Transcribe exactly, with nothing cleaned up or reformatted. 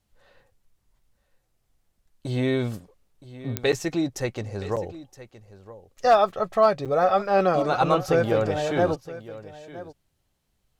You've You've basically taken his basically role. Taken his role. Yeah, I've I've tried to, but I I, I know. I'm, I'm not saying you're in his shoes.